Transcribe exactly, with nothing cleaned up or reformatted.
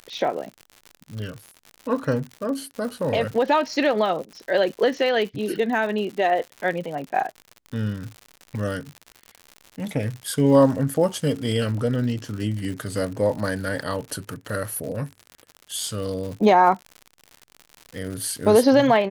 struggling. Yeah. Okay. That's that's all right. If, without student loans, or like, let's say like you didn't have any debt or anything like that. Mm, right. Okay. So um, unfortunately, I'm gonna need to leave you because I've got my night out to prepare for. So yeah. It was. It well, was, this was enlightening.